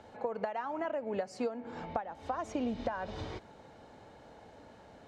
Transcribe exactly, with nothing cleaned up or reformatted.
Acordará una regulación para facilitar